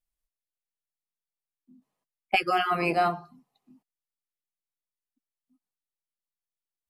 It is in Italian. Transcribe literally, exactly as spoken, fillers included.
economica.